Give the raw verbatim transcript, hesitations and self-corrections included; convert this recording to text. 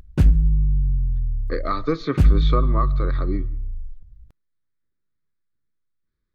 هتصرف في الشرم اكتر يا حبيبي.